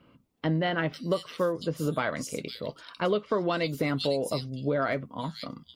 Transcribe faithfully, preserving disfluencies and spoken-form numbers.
And then I look for, this is a Byron Katie tool. I look for one example of where I'm awesome.